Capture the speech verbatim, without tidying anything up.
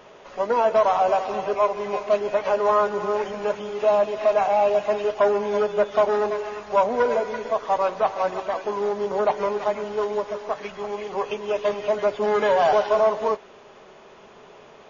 وما ذرأ لكم في الأرض مختلفا ألوانه إن في ذلك لآية لقوم يذكرون وهو الذي سخر البحر لتأكلوا منه لحما طريا وتستخرجوا منه حلية تلبسونها وترى الفلك